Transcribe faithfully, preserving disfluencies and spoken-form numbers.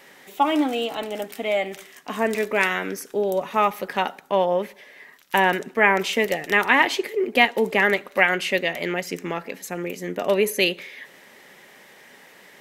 Finally, I'm going to put in one hundred grams or half a cup of um, brown sugar. Now, I actually couldn't get organic brown sugar in my supermarket for some reason, but obviously